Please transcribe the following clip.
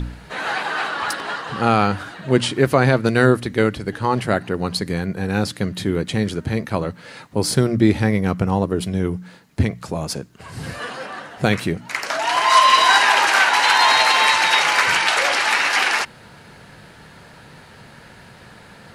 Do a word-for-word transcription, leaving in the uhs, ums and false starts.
Uh, which, if I have the nerve to go to the contractor once again and ask him to uh, change the paint color, will soon be hanging up in Oliver's new pink closet. Thank you.